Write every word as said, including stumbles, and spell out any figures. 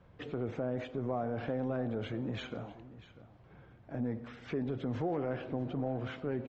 De vijfde waren geen leiders in Israël. En ik vind het een voorrecht om te mogen spreken